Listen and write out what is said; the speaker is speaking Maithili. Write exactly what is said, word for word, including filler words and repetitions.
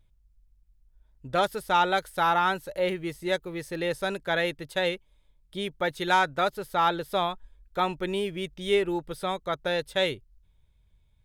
दस सालक सारांश एहि विषयक विश्लेषण करैत छै कि पछिला दस सालसँ कम्पनी वित्तीय रूपसँ कतय छै।